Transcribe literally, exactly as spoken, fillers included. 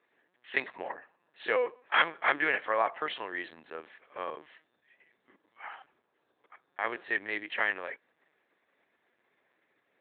think more. So I'm I'm doing it for a lot of personal reasons of of I would say maybe trying to like